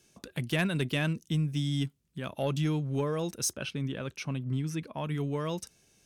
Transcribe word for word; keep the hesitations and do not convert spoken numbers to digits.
Again and again in the yeah, audio world, especially in the electronic music audio world,